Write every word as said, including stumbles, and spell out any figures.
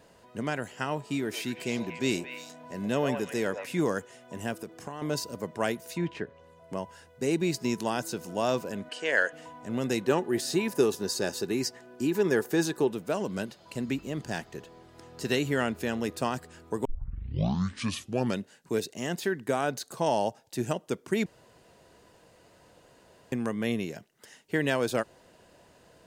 no matter how he or she came to be, and knowing that they are pure and have the promise of a bright future. Well, babies need lots of love and care, and when they don't receive those necessities, even their physical development can be impacted. Today here on Family Talk, we're going to reach this woman who has answered God's call to help the pre in Romania. Here now is our